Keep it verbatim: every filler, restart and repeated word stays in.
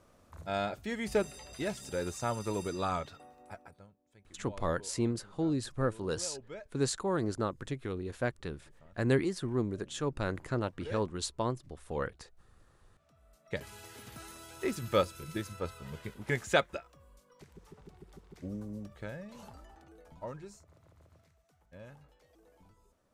Uh, a few of you said yesterday the sound was a little bit loud. I, I don't think it was, part seems wholly superfluous, for the scoring is not particularly effective, and there is a rumor that Chopin cannot be held responsible for it. Okay. Decent first spin, decent first spin. We can, we can accept that. Okay. Oranges? Yeah.